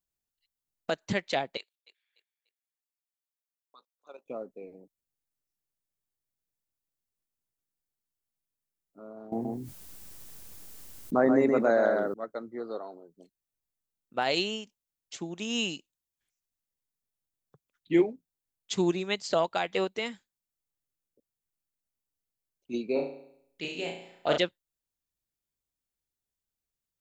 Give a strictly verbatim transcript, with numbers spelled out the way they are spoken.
पत्थर चाटे। पत्थर चाटे। अम्म, भाई नहीं पता यार, मैं कंफ्यूज हो रहा हूँ मैं। भाई छुरी। क्यों? छुरी में सौ कांटे होते हैं। ठीक है। ठीक है। और जब